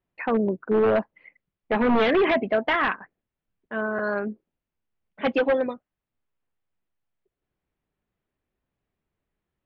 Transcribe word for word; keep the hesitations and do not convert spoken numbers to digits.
唱过歌，然后年龄还比较大。嗯、呃，他结婚了吗？